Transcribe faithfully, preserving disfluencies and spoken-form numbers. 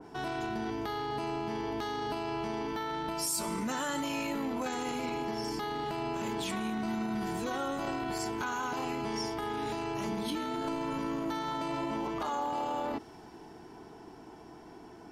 So many ways I dream of those eyes, and you